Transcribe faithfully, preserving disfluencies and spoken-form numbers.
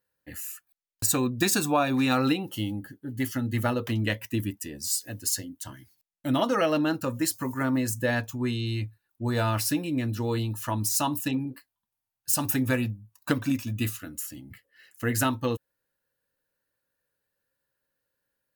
So this is why we are linking different developing activities at the same time. Another element of this program is that we we are singing and drawing from something, something very completely different thing. For example,